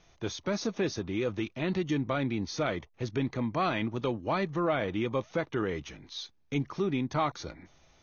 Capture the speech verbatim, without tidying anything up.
The specificity of the antigen-binding site has been combined with a wide variety of effector agents, including toxin.